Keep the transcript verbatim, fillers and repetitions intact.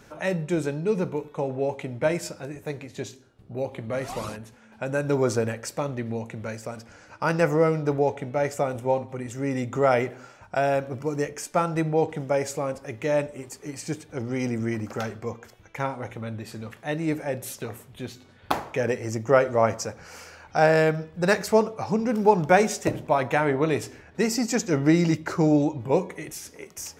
Ed does another book called Walking Bass. I think it's just Walking Basslines. And then there was an expanding Walking Basslines. I never owned the Walking Basslines one, but it's really great. Um, but the expanding Walking Basslines, again, it's, it's just a really, really great book. I can't recommend this enough. Any of Ed's stuff, just get it. He's a great writer. Um, the next one, one hundred and one Bass Tips by Gary Willis. This is just a really cool book. It's, it's,